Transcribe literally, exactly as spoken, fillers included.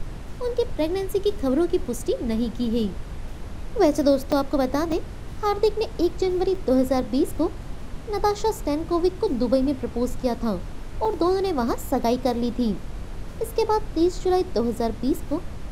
उनकी प्रेगनेंसी की खबरों की पुष्टि नहीं की है। वैसे दोस्तों आपको बता दें, हार्दिक ने एक जनवरी दो हज़ार बीस को नताशा स्टैनकोविक को दुबई में प्रपोज किया था और दोनों ने वहां सगाई कर ली थी। इसके बाद तीस जुलाई दो हज़ार बीस को